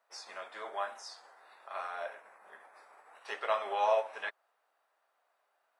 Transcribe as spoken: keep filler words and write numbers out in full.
You know, do it once, uh, tape it on the wall. The next